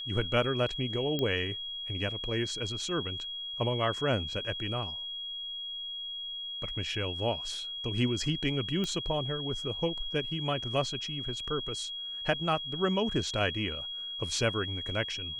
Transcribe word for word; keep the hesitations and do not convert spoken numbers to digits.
You had better let me go away and get a place as a servant among our friends at Epinal." But Michel Voss, though he was heaping abuse upon her with the hope that he might thus achieve his purpose, had not the remotest idea of severing the connection